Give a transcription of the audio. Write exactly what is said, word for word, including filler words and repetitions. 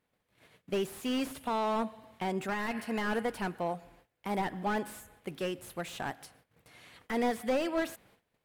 They seized Paul and dragged him out of the temple, and at once the gates were shut. And as they were